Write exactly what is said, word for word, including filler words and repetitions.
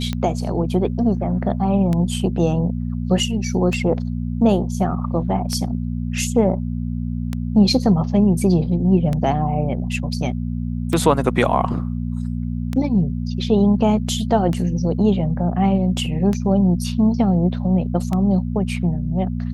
是带起来。我觉得 E 人跟 I 人的区别不是说是内向和外向，是你是怎么分你自己是 E 人跟 I 人的？首先就做那个表啊。那你其实应该知道，就是说 E 人跟 I 人只是说你倾向于从哪个方面获取能量，